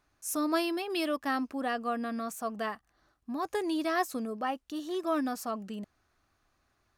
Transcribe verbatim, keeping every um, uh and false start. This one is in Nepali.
समयमै मेरो काम पुरा गर्न नसक्दा म त निराश हुनुबाहेक केही गर्न सक्दिनँ।